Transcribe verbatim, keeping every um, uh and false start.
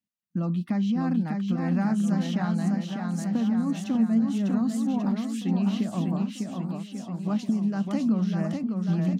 Logika ziarna, które raz zasiane, z pewnością będzie rosło, aż przyniesie owoc. Właśnie dlatego, że nie